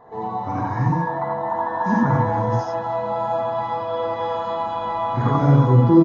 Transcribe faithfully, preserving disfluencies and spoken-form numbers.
para Él y para mí. Recordar la juventud